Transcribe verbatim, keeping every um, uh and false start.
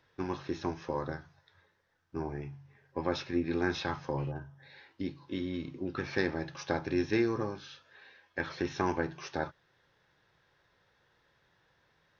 numa refeição fora, não é? Ou vais querer ir lanchar fora e, e um café vai-te custar três euros, a refeição vai-te custar